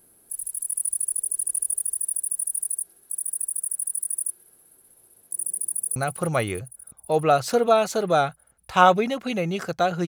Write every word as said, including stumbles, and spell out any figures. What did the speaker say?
ना फोरमायो, अब्ला सोरबा सोरबा थाबैनो फैनायनि खोथा होयो।